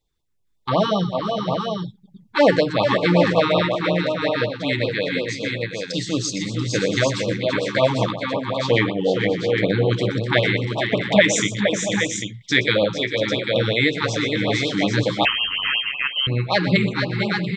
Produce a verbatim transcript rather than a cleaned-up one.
啊啊啊！艾尔登法环因为它那个对那个那个技术型这个要求比较高嘛，所以我我我可能我就不太不太行太行太行。这个这个这个，因为它是一个属于那种嗯暗黑暗黑暗黑